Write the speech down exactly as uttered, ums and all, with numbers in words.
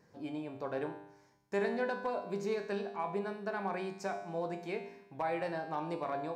ഇനിയും തുടരും. തിരഞ്ഞെടുപ്പ് വിജയത്തിൽ അഭിനന്ദനമറിയിച്ച മോദിക്ക് ബൈഡന് നന്ദി പറഞ്ഞു.